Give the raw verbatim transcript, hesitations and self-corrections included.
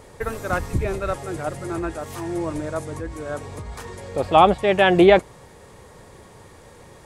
कराची के अंदर अपना घर बनाना चाहता हूँ और मेरा बजट जो है बहुत। तो इस्लाम स्टेट एंड डी